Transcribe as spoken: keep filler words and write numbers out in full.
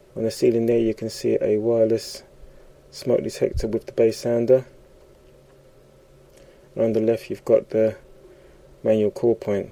On the ceiling there you can see a wireless smoke detector with the bass sounder. And on the left you've got the manual call point.